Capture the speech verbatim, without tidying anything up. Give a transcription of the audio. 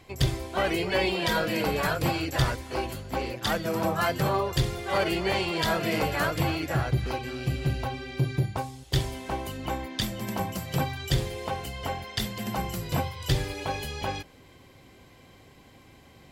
ફરી નહીં હવે આવી રાત્રિ, હાલો હાલો ફરી નહીં હવે આવી રાત્રિ.